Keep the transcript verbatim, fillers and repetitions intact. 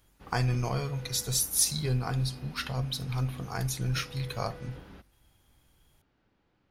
Eine Neuerung ist das Ziehen eines Buchstabens anhand von einzelnen Spielkarten.